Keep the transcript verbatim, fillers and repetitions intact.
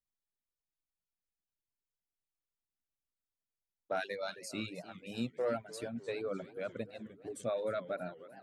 Vale, vale, sí. A mí programación, te digo, la estoy aprendiendo incluso ahora para,